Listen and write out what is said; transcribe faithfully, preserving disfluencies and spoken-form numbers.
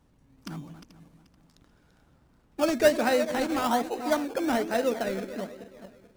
我哋繼續係睇馬可福音，今日係睇到第六